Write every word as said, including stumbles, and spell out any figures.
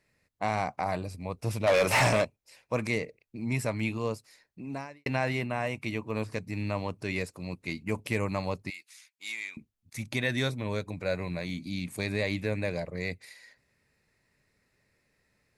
a, a las motos, la verdad. Porque mis amigos, nadie, nadie, nadie que yo conozca tiene una moto y es como que yo quiero una moto y, y si quiere Dios me voy a comprar una. Y, y fue de ahí de donde agarré.